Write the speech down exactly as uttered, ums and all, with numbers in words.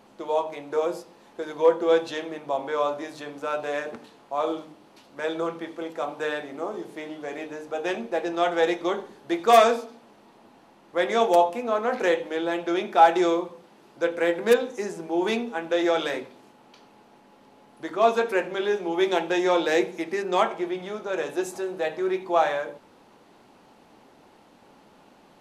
to walk indoors. Because you go to a gym in Bombay, all these gyms are there, all well-known people come there, you know, you feel very this. But then that is not very good, because when you are walking on a treadmill and doing cardio, the treadmill is moving under your leg. Because the treadmill is moving under your leg, it is not giving you the resistance that you require